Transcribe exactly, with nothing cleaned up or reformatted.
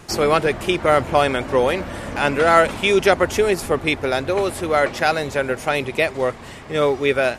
So we want to keep our employment growing, and there are huge opportunities for people, and those who are challenged and are trying to get work, you know, we have a